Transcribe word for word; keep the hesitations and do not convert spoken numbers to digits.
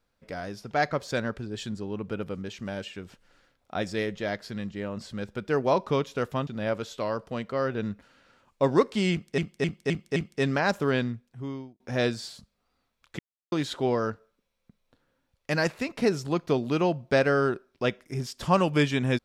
guys. The backup center position's a little bit of a mishmash of Isaiah Jackson and Jalen Smith, but they're well coached. They're fun, and they have a star point guard and a rookie in, in, in, in Mathurin who has really score, and I think has looked a little better. Like his tunnel vision has